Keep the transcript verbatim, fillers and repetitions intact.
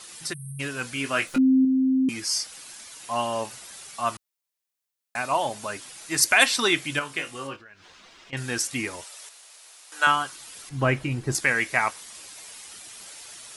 to be like the piece of um at all, like especially if you don't get Lilligren in this deal. Not liking Kasperi Cap